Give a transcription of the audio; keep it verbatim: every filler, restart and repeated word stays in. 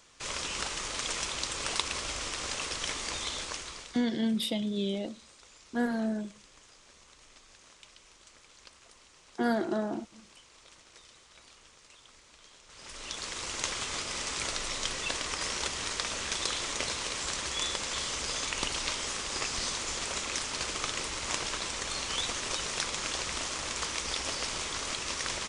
嗯嗯，悬疑。嗯嗯嗯